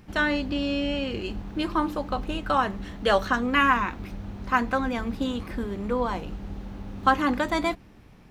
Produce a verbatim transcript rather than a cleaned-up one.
ใจดีมีความสุขกับพี่ก่อนเดี๋ยวครั้งหน้าทันต้องเลี้ยงพี่คืนด้วยเพราะทันก็จะได้